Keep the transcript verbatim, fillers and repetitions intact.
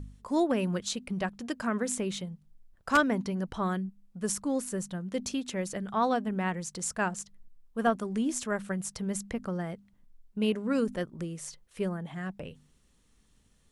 cool way in which she conducted the conversation, commenting upon the school system, the teachers, and all other matters discussed, without the least reference to Miss Picolet, made Ruth, at least, feel unhappy.